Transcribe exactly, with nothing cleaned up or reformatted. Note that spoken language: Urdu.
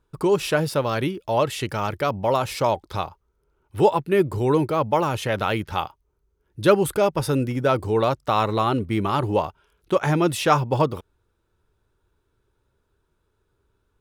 کو شہ سواری اور شکار کا بڑا شوق تھا۔ وہ اپنے گھوڑوں کا بڑا شیدائی تھا۔ جب اس کا پسندیدہ گھوڑا تارلان بیمار ہوا تو احمد شاہ بہت